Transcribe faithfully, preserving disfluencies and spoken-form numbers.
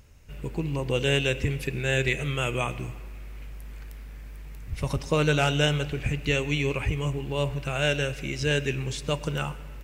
وكل ضلالة في النار. أما بعد، فقد قال العلامة الحجاوي رحمه الله تعالى في زاد المستقنع: